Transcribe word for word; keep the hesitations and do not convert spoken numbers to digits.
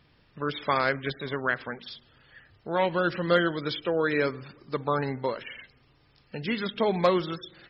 verse five, just as a reference. We're all very familiar with the story of the burning bush. And Jesus told Moses